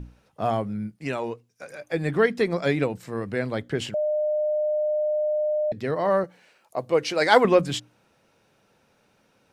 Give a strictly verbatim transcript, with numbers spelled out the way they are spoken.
Um, you know, and the great thing, uh, you know, for a band like Piss and there are a bunch of, like, I would love to